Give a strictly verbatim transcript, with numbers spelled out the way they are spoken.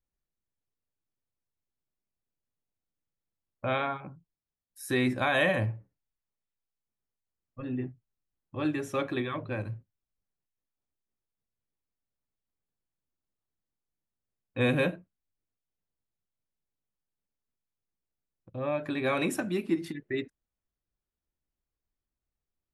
Ah, sei. Ah, é? Olha, olha só que legal, cara. Aham. Ah, que legal. Eu nem sabia que ele tinha feito.